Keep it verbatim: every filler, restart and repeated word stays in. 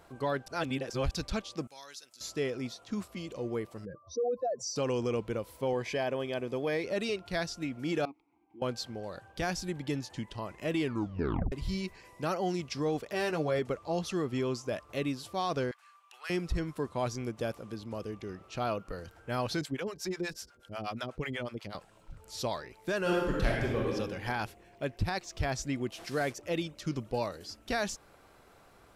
guard not need it, so I have to touch the bars and to stay at least two feet away from him. So with that subtle little bit of foreshadowing out of the way, Eddie and Cassidy meet up once more. Cassidy begins to taunt Eddie and that he not only drove Ann away, but also reveals that Eddie's father blamed him for causing the death of his mother during childbirth. Now, since we don't see this, uh, I'm not putting it on the count. Sorry. Venom, protective of his other half, attacks Cassidy, which drags Eddie to the bars. Cass